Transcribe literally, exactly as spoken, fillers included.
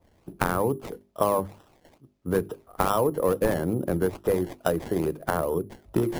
out of this out or in, in this case I see it out, the